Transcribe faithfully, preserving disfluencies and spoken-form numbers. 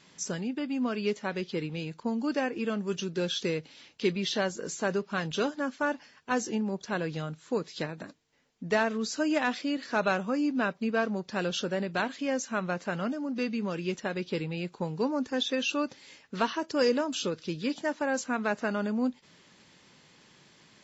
سانی به بیماری تب کریمه کنگو در ایران وجود داشته که بیش از صد و پنجاه نفر از این مبتلایان فوت کردند. در روزهای اخیر خبرهایی مبنی بر مبتلا شدن برخی از هموطنانمون به بیماری تب کریمه کنگو منتشر شد و حتی اعلام شد که یک نفر از هموطنانمون